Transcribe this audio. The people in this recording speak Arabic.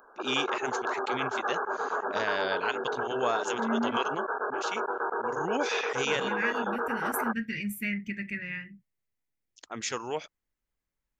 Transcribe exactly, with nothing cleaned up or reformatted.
ايه احنا مش متحكمين في ده. آه العقل الباطن هو زي ما تقول ضميرنا، ماشي، والروح هي ال... العقل الباطن اصلا ضد الانسان كده كده يعني. مش الروح